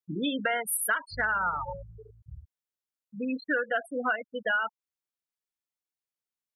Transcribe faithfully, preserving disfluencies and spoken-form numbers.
Liebe Sascha, wie schön, dass du heute da